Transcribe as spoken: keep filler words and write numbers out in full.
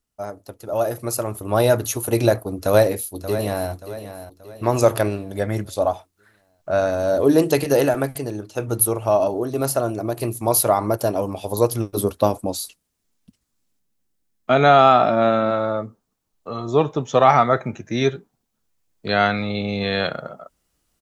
انت بتبقى واقف مثلا في المية، بتشوف رجلك وانت واقف والدنيا. منظر كان جميل بصراحة. آه، قول لي انت كده ايه الاماكن اللي بتحب تزورها، او قول لي مثلا الاماكن في مصر عامة او المحافظات اللي زرتها في مصر. انا آه، زرت بصراحة اماكن كتير يعني.